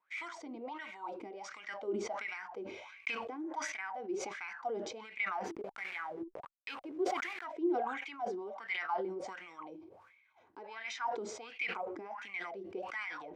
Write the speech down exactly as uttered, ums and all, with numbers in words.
Forse nemmeno voi, cari ascoltatori, sapevate che tanta strada avesse fatto la celebre maschera italiana e che fosse giunta fino all'ultima svolta della Valle Unzornone. Aveva lasciato sette broccati nella ricca Italia,